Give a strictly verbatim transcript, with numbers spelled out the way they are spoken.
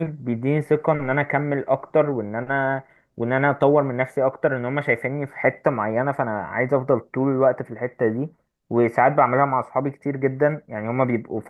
بيديني ثقة ان انا اكمل اكتر، وان انا وان انا اطور من نفسي اكتر، ان هم شايفيني في حتة معينة فانا عايز افضل طول الوقت في الحتة دي. وساعات بعملها مع اصحابي كتير جدا، يعني هم بيبقوا